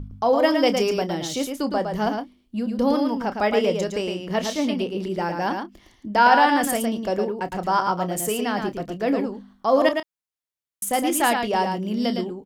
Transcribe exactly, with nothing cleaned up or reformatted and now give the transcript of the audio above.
ಔರಂಗಜೇಬನ ಶಿಸ್ತುಬದ್ಧ, ಯುದ್ಧೋನ್ಮುಖ ಪಡೆಯ ಜೊತೆ ಘರ್ಷಣೆಗೆ ಇಳಿದಾಗ, ದಾರಾನ ಸೈನಿಕರು ಅಥವಾ ಅವನ ಸೇನಾಧಿಪತಿಗಳು ಔರಂಗಜೇಬನಿಗೆ ಸರಿಸಾಟಿಯಾಗಿ ನಿಲ್ಲಲು